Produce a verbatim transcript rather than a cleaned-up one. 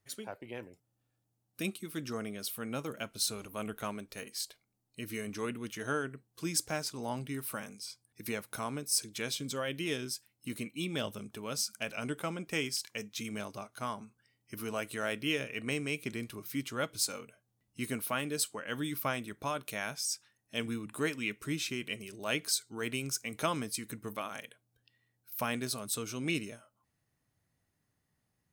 next week. Happy gaming. Thank you for joining us for another episode of Undercommon Taste. If you enjoyed what you heard, please pass it along to your friends. If you have comments, suggestions, or ideas, you can email them to us at undercommontaste at gmail dot com. If we like your idea, it may make it into a future episode. You can find us wherever you find your podcasts, and we would greatly appreciate any likes, ratings, and comments you could provide. Find us on social media.